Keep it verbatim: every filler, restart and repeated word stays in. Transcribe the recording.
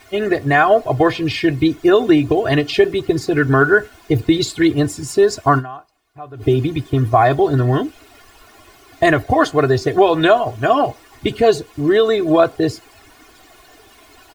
that now abortion should be illegal and it should be considered murder if these three instances are not how the baby became viable in the womb? And of course, what do they say? Well, no, no, because really what this